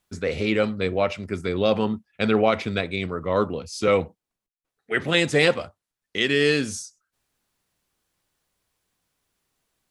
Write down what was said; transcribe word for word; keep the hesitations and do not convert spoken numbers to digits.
they hate them. They watch them because they love them, and they're watching that game regardless. So we're playing Tampa. It is